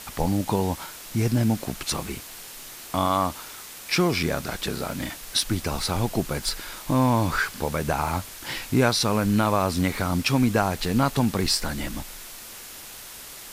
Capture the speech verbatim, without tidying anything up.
a ponúkol jednému kupcovi. A čo žiadate za ne? Spýtal sa ho kupec. Och, povedá, ja sa len na vás nechám, čo mi dáte, na tom pristanem.